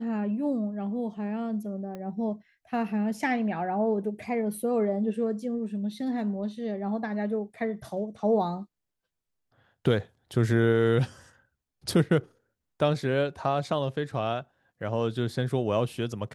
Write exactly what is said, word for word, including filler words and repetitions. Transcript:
他用，然后好像怎么的，然后他好像下一秒，然后我就开始所有人就说进入什么深海模式，然后大家就开始逃逃亡。对，就是就是当时他上了飞船，然后就先说我要学怎么